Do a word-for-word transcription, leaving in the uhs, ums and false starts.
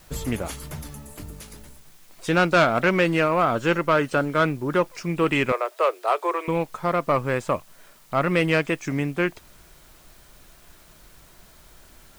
했습니다. 지난달 아르메니아와 아제르바이잔 간 무력 충돌이 일어났던 나고르노 카라바흐에서 아르메니아계 주민들